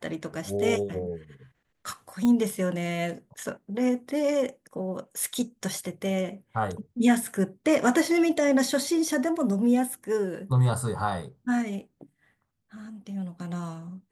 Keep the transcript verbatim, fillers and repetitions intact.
たりとかして、おー。かっこいいんですよね。それで、こう、スキッとしてて、はい。見やすくって、私みたいな初心者でも飲みやすく、飲みやすい。はい。はい、なんていうのかな。